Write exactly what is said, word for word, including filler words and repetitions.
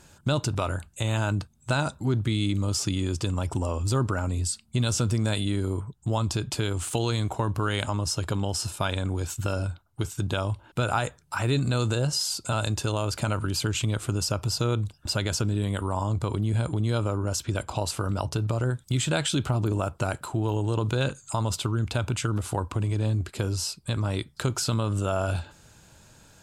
melted butter. And that would be mostly used in like loaves or brownies, you know, something that you want it to fully incorporate, almost like emulsify in with the with the dough. But I, I didn't know this uh, until I was kind of researching it for this episode. So I guess I've been doing it wrong. But when you have when you have a recipe that calls for a melted butter, you should actually probably let that cool a little bit, almost to room temperature before putting it in, because it might cook some of the